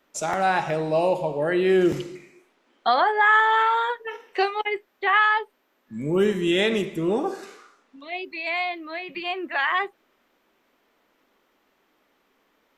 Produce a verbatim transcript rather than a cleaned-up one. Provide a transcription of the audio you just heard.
Sara, hello, how are you? Hola, ¿cómo estás? Muy bien, ¿y tú? Muy bien, muy bien, gracias.